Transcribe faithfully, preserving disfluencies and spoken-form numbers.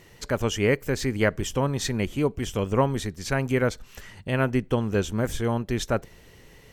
καθώς η έκθεση διαπιστώνει συνεχή οπισθοδρόμηση της Άγκυρας έναντι των δεσμεύσεών της στα